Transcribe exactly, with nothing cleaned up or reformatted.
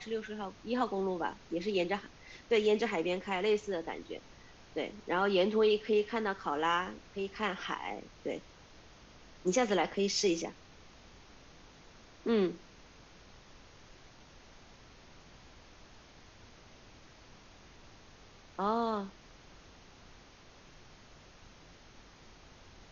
十六十号一号公路吧，也是沿着海，对，沿着海边开，类似的感觉，对，然后沿途也可以看到考拉，可以看海，对，你下次来可以试一下，嗯。哦，